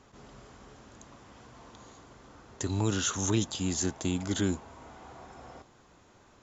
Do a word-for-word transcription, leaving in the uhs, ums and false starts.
ты можешь выйти из этой игры